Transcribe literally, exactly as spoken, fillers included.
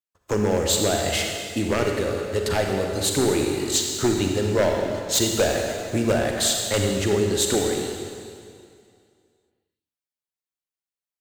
For more slash erotica, the title of the story is Proving Them Wrong. Sit back, relax, and enjoy the story.